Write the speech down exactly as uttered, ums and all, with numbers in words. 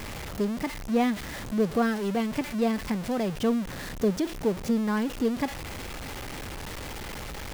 tiếng khách gia. Vừa qua, Ủy ban khách gia thành phố Đài Trung tổ chức cuộc thi nói tiếng khách